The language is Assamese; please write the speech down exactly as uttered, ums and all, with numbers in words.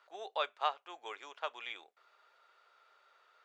কু অভ্যাসটো গঢ়ি উঠা বুলিও